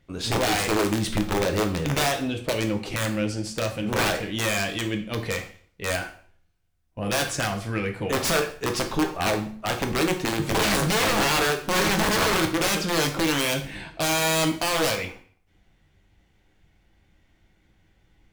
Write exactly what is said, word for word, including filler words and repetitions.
The same right. the way these people let him in. That and there's probably no cameras and stuff. And right. Yeah, it would. Okay. Yeah. Well, that sounds really cool. It's a, it's a cool. I'll, I can bring it to you if you want. No, that's really cool, man. Um, alrighty.